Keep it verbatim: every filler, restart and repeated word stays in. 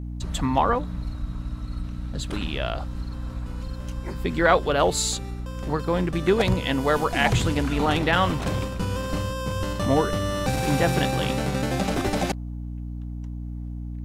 tomorrow as we uh, figure out what else we're going to be doing and where we're actually going to be laying down more indefinitely.